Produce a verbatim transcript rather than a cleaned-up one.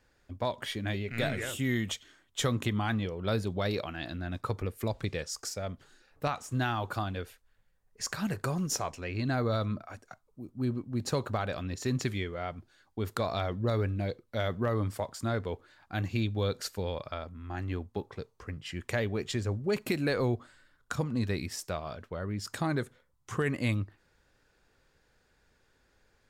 a box. You know, you get mm, a yeah. huge, chunky manual, loads of weight on it, and then a couple of floppy disks. Um, that's now kind of, it's kind of gone, sadly. You know, um, I, we we talk about it on this interview. Um, we've got uh, Rowan no, uh, Rowan Fox Noble, and he works for uh, Manual Booklet Prints U K, which is a wicked little company that he started, where he's kind of printing